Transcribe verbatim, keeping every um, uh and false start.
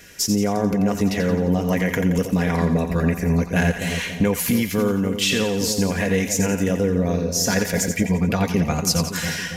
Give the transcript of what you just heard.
It's in the arm, but nothing terrible. Not like I couldn't lift my arm up or anything like that. No fever, no chills, no headaches, none of the other uh, side effects that people have been talking about. So